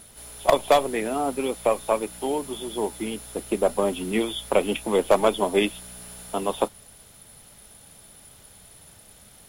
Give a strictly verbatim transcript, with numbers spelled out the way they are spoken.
Salve, salve, Leandro, salve, salve todos os ouvintes aqui da Band News, para a gente conversar mais uma vez na nossa